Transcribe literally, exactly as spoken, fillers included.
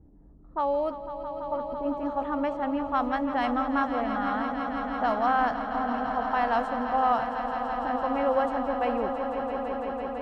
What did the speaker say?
เขาเขาจริงๆเขาทำให้ฉันมีความมั่นใจมากๆเลยนะแต่ว่าตอนนี้เขาไปแล้วฉันก็ฉันก็ไม่รู้ว่าฉันจะไปอยู่